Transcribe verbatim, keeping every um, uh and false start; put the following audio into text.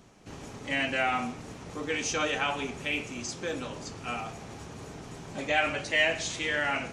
And um, we're going to show you how we paint these spindles. Uh, I got them attached here on